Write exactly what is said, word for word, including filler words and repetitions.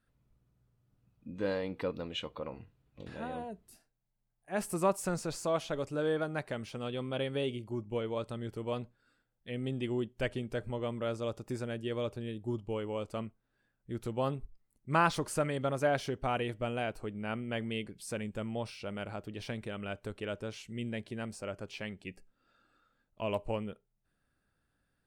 de inkább nem is akarom. Hát, ezt az AdSense-es szarságot levéve nekem se nagyon, mert én végig good boy voltam YouTube-on. Én mindig úgy tekintek magamra ez alatt a tizenegy év alatt, hogy egy good boy voltam YouTube-on. Mások szemében az első pár évben lehet, hogy nem, meg még szerintem most sem, mert hát ugye senki nem lehet tökéletes, mindenki nem szeretett senkit alapon.